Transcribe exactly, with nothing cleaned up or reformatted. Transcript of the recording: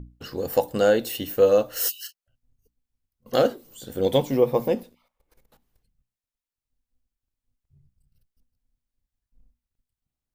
Je joue à Fortnite, FIFA. Ah ouais? Ça fait longtemps que tu joues à Fortnite?